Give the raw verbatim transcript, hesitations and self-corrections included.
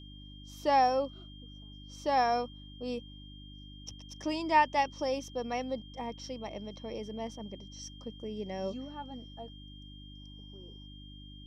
So, so we cleaned out that place, but my actually my inventory is a mess. I'm gonna just quickly, you know. You have an. A, wait.